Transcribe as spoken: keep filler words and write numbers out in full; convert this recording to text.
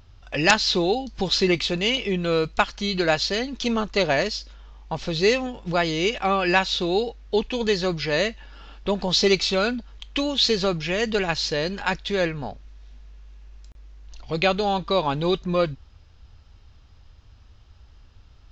lasso pour sélectionner une partie de la scène qui m'intéresse. En faisant, vous voyez, un lasso autour des objets. Donc on sélectionne tous ces objets de la scène actuellement. Regardons encore un autre mode